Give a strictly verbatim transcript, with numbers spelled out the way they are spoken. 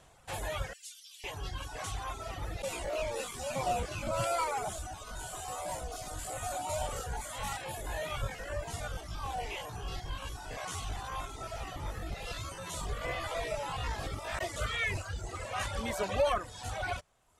Need some water.